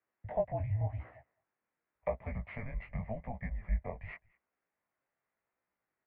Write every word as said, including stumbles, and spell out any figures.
Propos d'Humoris. Après le challenge de vente organisé par Disney.